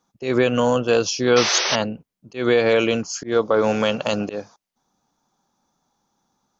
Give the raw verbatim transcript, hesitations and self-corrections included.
They were known as Shuars and they were held in fear by women and their